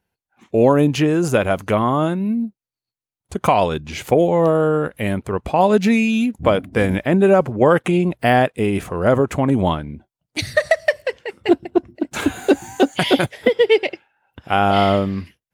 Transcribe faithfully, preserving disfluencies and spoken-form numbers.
oranges that have gone to college for anthropology, but then ended up working at a Forever twenty-one. um,